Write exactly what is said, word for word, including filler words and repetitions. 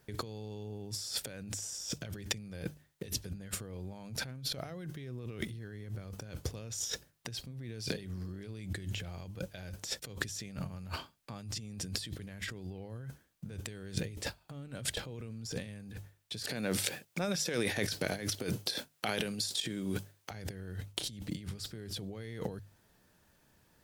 vehicles, fence, everything that it's been there for a long time. So I would be a little eerie about that. Plus, this movie does a really good job at focusing on hauntings and supernatural lore, that there is a ton of totems and just kind of, not necessarily hex bags, but items to either keep evil spirits away or